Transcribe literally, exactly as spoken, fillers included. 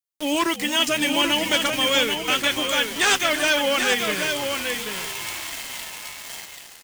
Uhuru Kenyatta ni mwanaume kama wewe, angekukanyaga ujaye uone ile.